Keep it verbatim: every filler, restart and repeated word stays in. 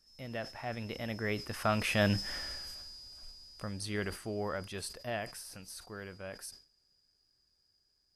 end up having to integrate the function from zero to four of just x, since square root of x